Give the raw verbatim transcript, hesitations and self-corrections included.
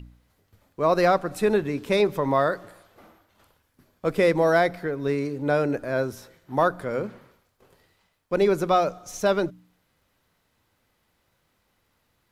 Well, the opportunity came for Mark, okay, more accurately known as Marco, when he was about seven.